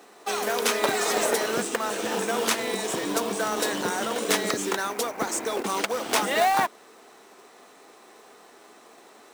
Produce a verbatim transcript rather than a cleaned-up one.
No man, she said, look my, no hands and no dollar. I don't dance and I'm with Roscoe, I'm with Roscoe. Yeah.